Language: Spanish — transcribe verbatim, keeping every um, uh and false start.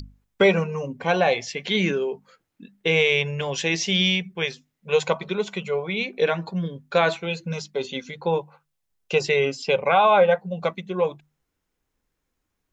pero nunca la he seguido. Eh, no sé si, pues, los capítulos que yo vi eran como un caso en específico que se cerraba, era como un capítulo